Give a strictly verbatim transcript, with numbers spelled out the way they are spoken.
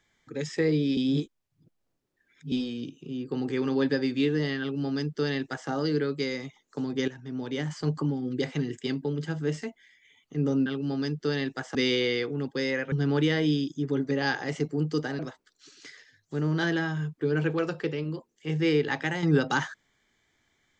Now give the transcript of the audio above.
crece y, y, y como que uno vuelve a vivir en algún momento en el pasado. Yo creo que como que las memorias son como un viaje en el tiempo muchas veces, en donde en algún momento en el pasado de uno puede recordar memoria y, y volver a, a ese punto tan... Bueno, uno de los primeros recuerdos que tengo es de la cara de mi papá.